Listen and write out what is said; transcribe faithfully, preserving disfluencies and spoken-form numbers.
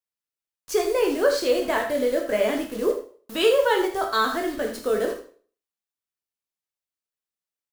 చెన్నైలో షేర్డ్ ఆటోలలో ప్రయాణికులు వేరే వాళ్లతో ఆహారం పంచుకోవడం